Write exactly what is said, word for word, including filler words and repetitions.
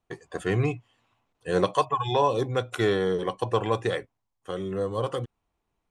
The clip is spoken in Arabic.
انت فاهمني؟ آه، لا قدر الله ابنك، آه، لا قدر الله تعب، فمراتك